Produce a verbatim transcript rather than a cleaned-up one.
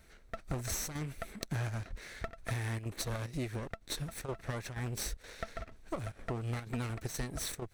of the sun, uh, and uh, you've got uh, full protons, uh, or ninety-nine percent is full